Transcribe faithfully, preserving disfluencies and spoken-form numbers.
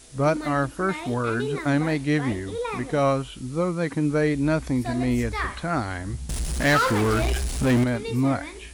But our first words I may give you, because though they conveyed nothing to me at the time, afterwards they meant much.